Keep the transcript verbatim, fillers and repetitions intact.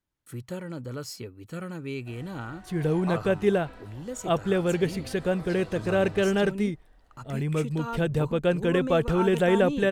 वितरणदलस्य वितरणवेगेन चिडवू नका तिला. आपल्या वर्गशिक्षकांकडे तक्रार करणार ती आणि मग मुख्याध्यापकांकडे पाठवले जाईल आपल्याला.